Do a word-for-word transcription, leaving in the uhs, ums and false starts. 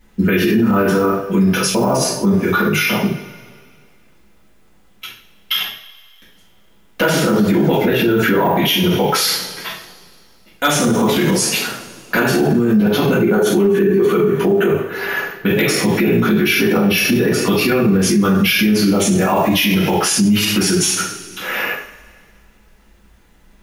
und welche Inhalte, und das war's und wir können starten. Das ist also die Oberfläche für R P G in the Box. Erstmal eine kurze Übersicht. Ganz oben in der Top-Navigation findet ihr folgende Punkte. Mit Export Game könnt ihr später ein Spiel exportieren, um es jemanden spielen zu lassen, der R P G in the Box nicht besitzt.